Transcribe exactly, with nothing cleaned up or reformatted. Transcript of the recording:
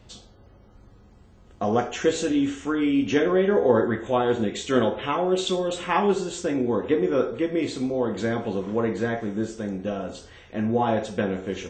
electricity-free generator, or it requires an external power source? How does this thing work? Give me the, give me some more examples of what exactly this thing does and why it's beneficial.